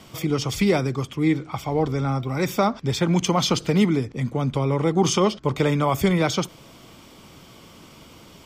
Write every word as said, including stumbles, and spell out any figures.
filosofía de construir a favor de la naturaleza, de ser mucho más sostenible en cuanto a los recursos, porque la innovación y la sostenibilidad